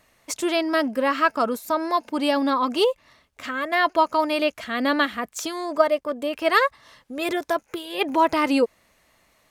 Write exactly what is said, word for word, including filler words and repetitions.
रेस्टुरेन्टमा ग्राहकहरूसम्म पुऱ्याउनअघि खाना पकाउनेले खानामा हाच्छिउँ गरेको देखेर मेरो त पेट बटारियो।